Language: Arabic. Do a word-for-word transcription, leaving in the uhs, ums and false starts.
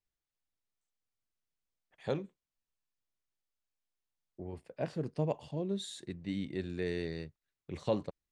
حلو. وفي اخر طبق خالص الدقيق ال- الخلطه.